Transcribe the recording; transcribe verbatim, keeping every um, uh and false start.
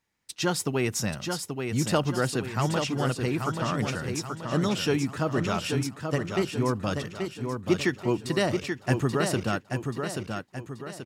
Just the way it sounds. Just the way it you sounds. Tell Progressive how much you want to pay for car insurance, and they'll show you coverage options that fit your budget. Get your quote today at progressive dot at progressive dot at progressive.